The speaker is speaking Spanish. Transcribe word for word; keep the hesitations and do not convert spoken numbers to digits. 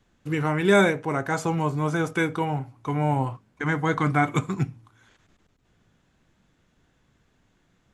Mi familia de por acá somos, no sé usted cómo, cómo, ¿qué me puede contar?